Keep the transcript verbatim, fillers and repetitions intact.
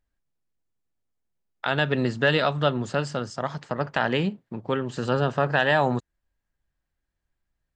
انا بالنسبه لي افضل مسلسل الصراحه اتفرجت عليه من كل المسلسلات اللي أنا اتفرجت عليها هو